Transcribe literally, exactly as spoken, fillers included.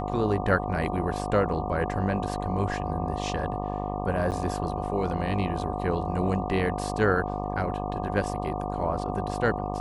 particularly dark night, we were startled by a tremendous commotion in this shed, but as this was before the man-eaters were killed, no one dared stir out to investigate the cause of the disturbance.